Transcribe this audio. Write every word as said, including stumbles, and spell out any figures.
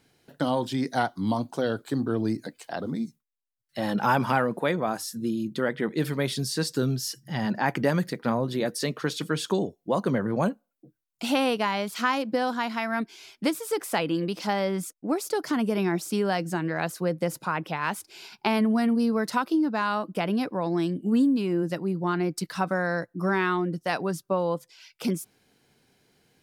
Technology at Montclair Kimberly Academy. And I'm Jairo Cuevas, the Director of Information Systems and Academic Technology at Saint Christopher School. Welcome, everyone. Hey, guys. Hi, Bill. Hi, Hiram. This is exciting because we're still kind of getting our sea legs under us with this podcast. And when we were talking about getting it rolling, we knew that we wanted to cover ground that was both cons-